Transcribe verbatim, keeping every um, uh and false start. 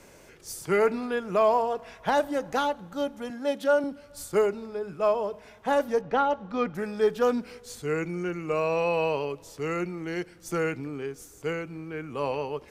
Certainly, Lord, have you got good religion? Certainly, Lord, have you got good religion? Certainly, Lord, certainly, certainly, certainly, Lord.